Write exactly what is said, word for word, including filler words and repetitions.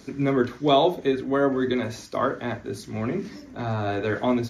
Number twelve is where we're going to start at this morning. Uh, they're on this